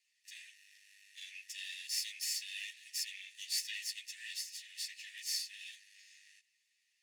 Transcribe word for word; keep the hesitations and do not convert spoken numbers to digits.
And uh, since uh, it's in each state's interest to secure its uh,